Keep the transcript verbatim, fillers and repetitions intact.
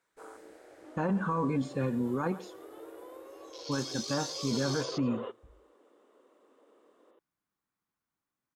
Then Hogan said Ripes was the best he'd ever seen.